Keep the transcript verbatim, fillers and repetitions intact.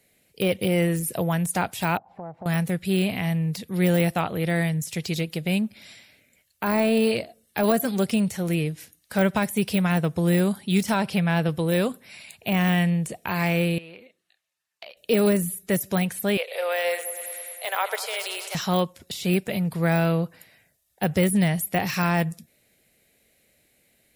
It is a one-stop shop for philanthropy and really a thought leader in strategic giving. I I wasn't looking to leave. Cotopaxi came out of the blue. Utah came out of the blue. And I, it was this blank slate. It was an opportunity to help shape and grow a business that had